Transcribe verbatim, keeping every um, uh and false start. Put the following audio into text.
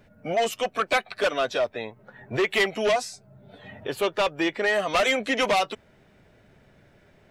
वो उसको प्रोटेक्ट करना चाहते हैं। दे केम टू अस। इस वक्त आप देख रहे हैं हमारी उनकी जो बात